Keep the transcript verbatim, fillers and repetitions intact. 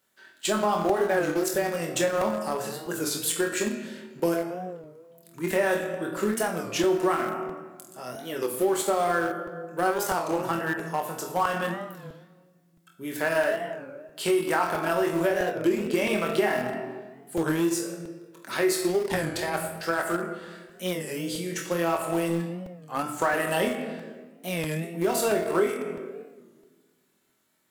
Jump on board Imagine Blitz family in general uh, with, with a subscription. But we've had Recruit Time with Joe Brunner, uh, you know, the four-star Rivals Top one hundred offensive lineman. We've had Cade Giacomelli, who had a big game again for his high school, Penn Trafford, in a huge playoff win on Friday night. And we also had a great